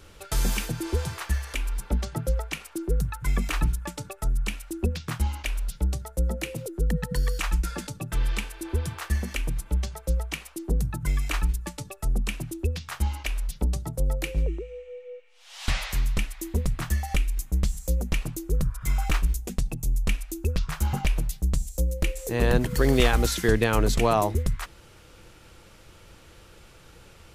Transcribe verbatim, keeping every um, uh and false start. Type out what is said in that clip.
And bring the atmosphere down as well.